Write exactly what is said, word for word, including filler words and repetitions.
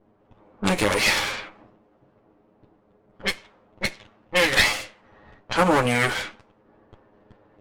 Okay. Come on, you.